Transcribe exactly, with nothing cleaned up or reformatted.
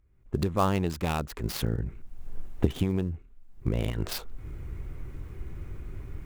The divine is God's concern. The human, man's.